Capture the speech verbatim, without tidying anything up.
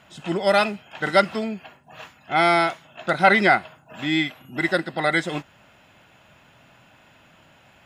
sepuluh orang tergantung uh, perharinya diberikan kepala desa untuk